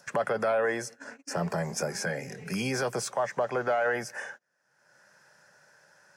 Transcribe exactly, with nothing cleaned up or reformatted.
Swashbuckler Diaries. Sometimes I say, these are the Swashbuckler Diaries.